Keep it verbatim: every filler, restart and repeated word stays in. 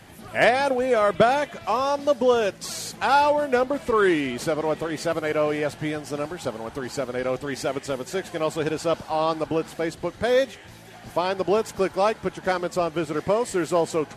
And we are back on the Blitz, hour number three. seven one three, seven eight zero, E S P N's the number, seven one three, seven eight zero, three seven seven six. You can also hit us up on the Blitz Facebook page. Find the Blitz, click like, put your comments on visitor posts. There's also